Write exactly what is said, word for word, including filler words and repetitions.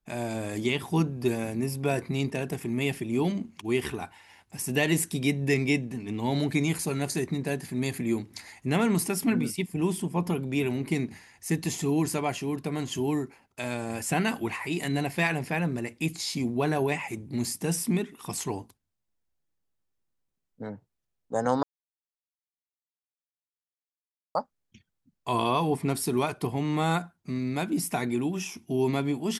آه، ياخد آه، نسبة اتنين تلاتة في المية في اليوم ويخلع. بس ده ريسكي جدا جدا، لان هو ممكن يخسر نفس ال اتنين تلاتة في المية في المية في اليوم. انما المستثمر مم. بيسيب فلوسه فترة كبيرة، ممكن ست شهور، سبع شهور، تمن شهور، آه سنة. والحقيقة ان انا فعلا فعلا ما لقيتش ولا واحد مستثمر خسران. مم. يعني هم. اه، وفي نفس الوقت هم ما بيستعجلوش وما بيبقوش